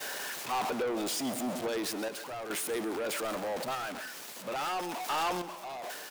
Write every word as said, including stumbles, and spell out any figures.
Pappadeaux's a seafood place, and that's Crowder's favorite restaurant of all time. But I'm, I'm uh,